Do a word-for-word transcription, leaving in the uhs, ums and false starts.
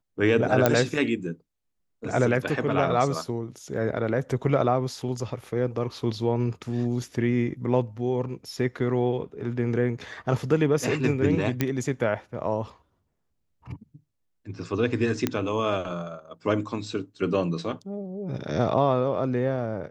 بجد لا انا انا فاشل فيها لعبت جدا، لا انا بس لعبت بحب كل العبها العاب بصراحه. السولز، يعني انا لعبت كل العاب السولز حرفيا، دارك سولز واحد اتنين تلاتة، بلاد بورن، سيكيرو، الدن رينج. انا فاضل لي بس احلف الدن رينج بالله. الدي ال سي بتاعتها اه. انت تفضلك الدي ال سي بتاع اللي هو برايم كونسرت ريدان ده صح؟ اه آه، اللي هي